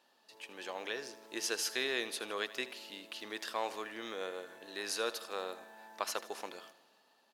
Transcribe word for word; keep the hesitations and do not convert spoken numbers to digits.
C'est une mesure anglaise et ça serait une sonorité qui, qui mettrait en volume euh, les autres euh, par sa profondeur.